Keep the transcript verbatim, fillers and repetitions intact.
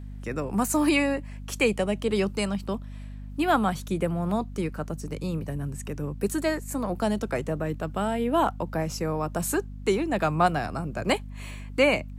けど、まあそういう来ていただける予定の人にはまあ引き出物っていう形でいいみたいなんですけど、別でそのお金とかいただいた場合はお返しを渡すっていうのがマナーなんだね。で